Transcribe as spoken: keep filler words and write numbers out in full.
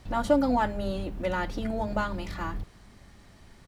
แล้วช่วงกลางวันมีเวลาที่ง่วงบ้างไหมคะ